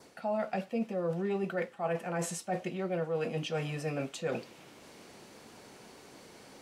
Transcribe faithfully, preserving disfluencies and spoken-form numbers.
color. I think they're a really great product, and I suspect that you're going to really enjoy using them too.